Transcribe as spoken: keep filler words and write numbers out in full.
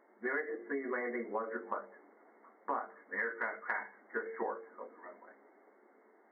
The emergency landing was requested, but the aircraft crashed just short of the runway.